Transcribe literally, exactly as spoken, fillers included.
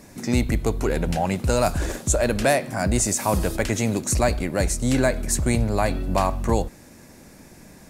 people put at the monitor lah. So at the back, uh, this is how the packaging looks like. It writes Yeelight Screen Light Bar Pro.